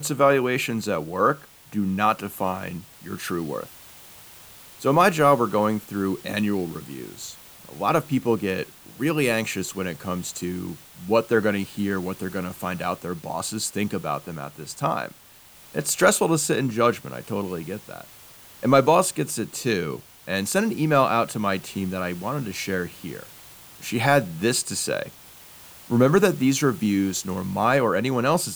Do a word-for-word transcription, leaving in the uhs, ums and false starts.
evaluations at work do not define your true worth. So in my job, we're going through annual reviews. A lot of people get really anxious when it comes to what they're going to hear, what they're going to find out their bosses think about them at this time. It's stressful to sit in judgment. I totally get that. And my boss gets it too, and sent an email out to my team that I wanted to share here. She had this to say: remember that these reviews, nor my or anyone else's